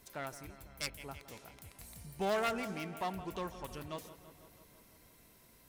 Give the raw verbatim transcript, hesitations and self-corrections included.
পুৰস্কাৰ আছিল এক লাখ টকা। বৰালি মীন পাম গোটৰ সৌজন্যত